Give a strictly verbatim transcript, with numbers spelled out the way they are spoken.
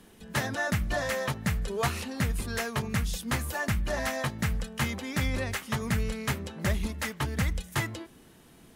ده مبدأ واحلف لو مش مصدق كبيرك يومين ما هي كبرت في